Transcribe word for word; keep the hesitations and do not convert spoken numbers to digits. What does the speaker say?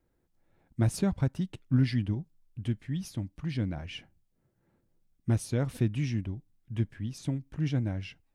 Ma sœur pratique le judo depuis son plus jeune âge. Ma sœur fait du judo depuis son plus jeune âge.